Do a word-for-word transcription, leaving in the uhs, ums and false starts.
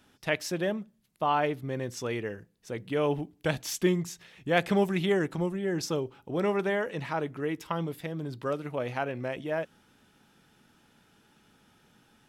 Texted him five minutes later. He's like, yo, that stinks. Yeah, come over here. Come over here. So I went over there and had a great time with him and his brother who I hadn't met yet.